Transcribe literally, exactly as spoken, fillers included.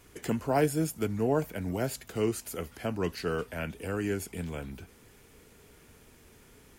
It comprises the north and west coasts of Pembrokeshire and areas inland.